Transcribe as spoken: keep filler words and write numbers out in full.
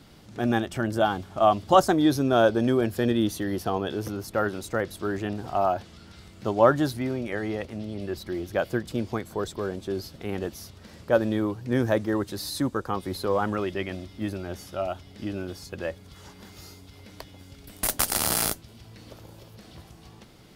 and then it turns on. Um, plus I'm using the, the new Infinity Series helmet. This is the Stars and Stripes version. Uh, the largest viewing area in the industry. It's got thirteen point four square inches, and it's got the new new headgear, which is super comfy, so I'm really digging using this, uh, using this today.